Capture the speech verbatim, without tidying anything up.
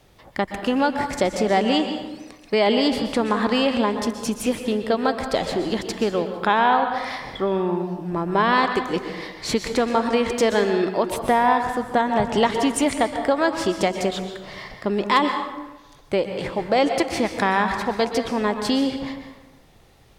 Katkimak chachirali reali chucho mahri lanchi chichi kinkamak chachu yachkiro qaw ro mama tikli shikcho mahri cheran otstag sutan la lachchi katkamak shichachir kami al te hobelchik shiqa hobelchik hunachi